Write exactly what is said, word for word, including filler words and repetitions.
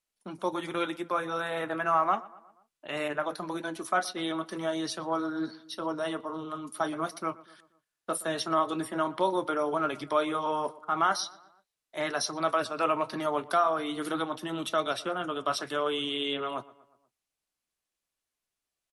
Un poco yo creo que el equipo ha ido de, de menos a más. Eh, le ha costado un poquito enchufarse y hemos tenido ahí ese gol, ese gol de ellos por un, un fallo nuestro. Entonces eso nos ha condicionado un poco, pero bueno, el equipo ha ido a más. Eh, la segunda parte sobre todo lo hemos tenido volcado y yo creo que hemos tenido muchas ocasiones. Lo que pasa es que hoy no hemos